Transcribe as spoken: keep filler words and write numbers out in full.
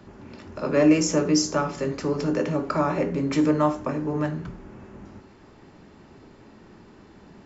A valet service staff then told her that her car had been driven off by a woman.